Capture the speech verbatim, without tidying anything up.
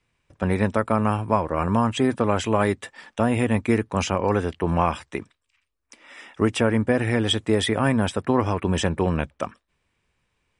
mutta niiden takana vauraan maan siirtolaislait tai heidän kirkkonsa oletettu mahti. Richardin perheelle se tiesi ainaista turhautumisen tunnetta.